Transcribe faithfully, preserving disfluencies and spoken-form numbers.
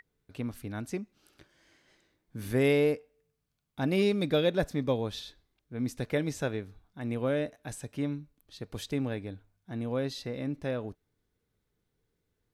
החלקים הפיננסיים, ואני מגרד לעצמי בראש, ומסתכל מסביב. אני רואה עסקים שפושטים רגל, אני רואה שאין תיירות.